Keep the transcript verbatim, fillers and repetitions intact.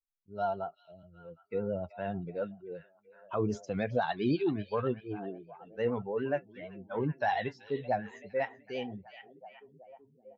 لا لا، آه، كده فاهم بجد. حاول استمر عليه، وبرضه زي ما بقول لك، يعني لو انت عرفت ترجع للسباحه تاني